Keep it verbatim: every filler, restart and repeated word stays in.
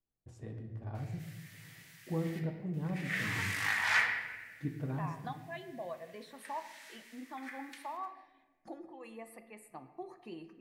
recebe em casa, quanto da cunhada também, que traz... Tá, não vai embora, deixa eu só... Então vamos só concluir essa questão. Por quê?